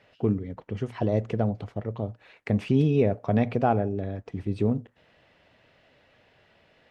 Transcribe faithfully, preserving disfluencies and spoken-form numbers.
كله يعني، كنت بشوف حلقات كده متفرقة. كان في قناة كده على التلفزيون.